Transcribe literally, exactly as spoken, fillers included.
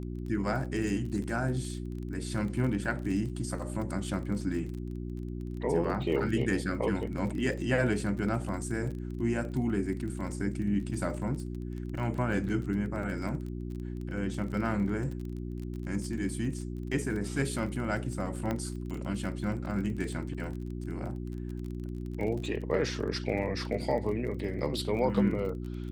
tu vois, et il dégage les champions de chaque pays qui s'affrontent en Champions League. Tu oh, vois, okay, en Ligue okay, des Champions. Okay. Donc, il y, a, il y a le championnat français où il y a tous les équipes françaises qui, qui s'affrontent. Et on prend les deux premiers, par exemple. Euh, championnat anglais, ainsi de suite. Et c'est les seize champions-là qui s'affrontent en, champion, en Ligue des Champions. Tu vois. Ok, ouais, je, je, je comprends un peu mieux. Okay. Non, parce que moi, mmh. comme, euh,